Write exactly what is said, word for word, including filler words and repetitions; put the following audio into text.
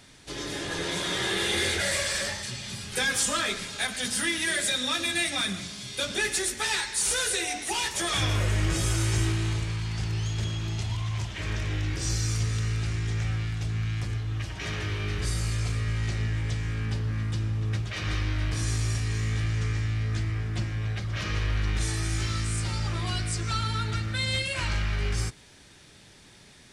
That's right. After three years in London, England, the bitch is back. Suzi Quatro.